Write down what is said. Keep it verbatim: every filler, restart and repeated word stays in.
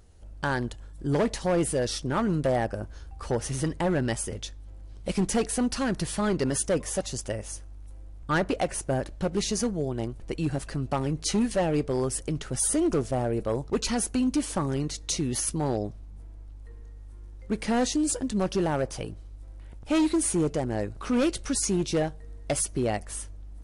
And Leuthäuser-Schnarrenberger causes an error message. It can take some time to find a mistake such as this. I B Expert publishes a warning that you have combined two variables into a single variable which has been defined too small. Recursions and modularity. Here you can see a demo. Create procedure S P X.